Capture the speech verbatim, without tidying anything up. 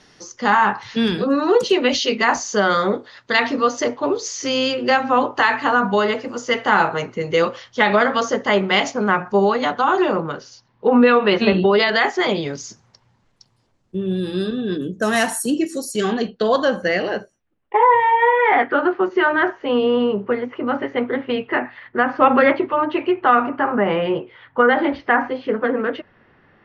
buscar Hum. muita investigação para que você consiga voltar àquela bolha que você estava, entendeu? Que agora você está imersa na bolha doramas. O meu mesmo é Sim. bolha desenhos. Hum, então é assim que funciona e todas elas? É, tudo funciona assim. Por isso que você sempre fica na sua bolha, tipo no TikTok também. Quando a gente está assistindo, por exemplo,